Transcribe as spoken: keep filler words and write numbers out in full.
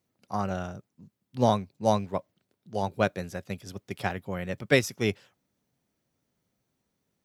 on a long, long, long weapons, I think is what the category in it. But basically,